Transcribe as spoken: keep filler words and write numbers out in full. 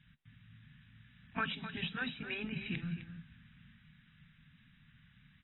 Очень смешной семейный фильм.